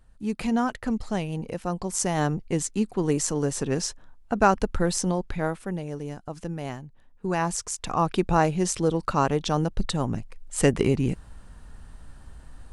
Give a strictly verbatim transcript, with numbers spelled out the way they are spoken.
You cannot complain if Uncle Sam is equally solicitous about the personal paraphernalia of the man who asks to occupy his little cottage on the Potomac, said the idiot.